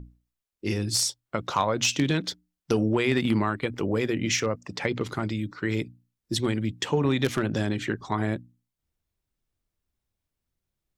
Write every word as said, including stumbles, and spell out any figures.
is a college student, the way that you market, the way that you show up, the type of content you create is going to be totally different than if your client